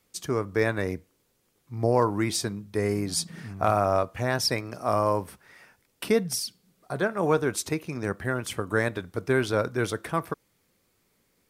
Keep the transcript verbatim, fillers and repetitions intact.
to have been a more recent days mm-hmm. uh, passing of kids. I don't know whether it's taking their parents for granted, but there's a there's a comfort